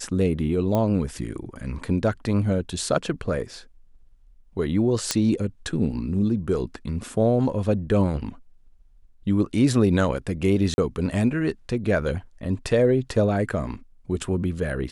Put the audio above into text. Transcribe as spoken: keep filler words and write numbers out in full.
lady along with you and conducting her to such a place where you will see a tomb newly built in form of a dome. You will easily know it. The gate is open. Enter it together and tarry till I come, which will be very